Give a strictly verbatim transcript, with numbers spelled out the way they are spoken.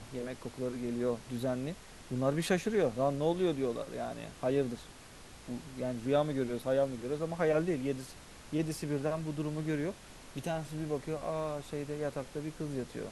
Yemek kokuları geliyor düzenli. Bunlar bir şaşırıyor. Lan ne oluyor diyorlar yani. Hayırdır? Bu, yani rüya mı görüyoruz, hayal mi görüyoruz, ama hayal değil. Yedisi, yedisi birden bu durumu görüyor. Bir tanesi bir bakıyor, aa şeyde yatakta bir kız yatıyor.